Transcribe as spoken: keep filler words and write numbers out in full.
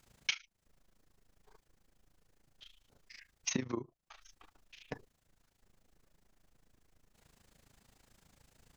C'est beau.